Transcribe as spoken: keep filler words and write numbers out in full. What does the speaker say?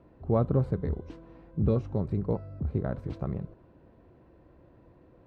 cuatro C P Us, dos coma cinco gigahercios también.